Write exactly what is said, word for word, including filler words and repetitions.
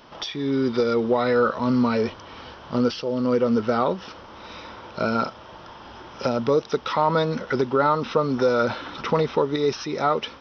to the wire on my on the solenoid on the valve. Uh, uh, both the common or the ground from the twenty-four V A C out